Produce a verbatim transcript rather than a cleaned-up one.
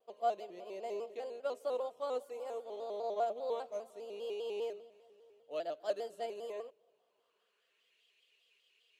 ينقلب إليك البصر خاسئا وهو حسير ولقد زينا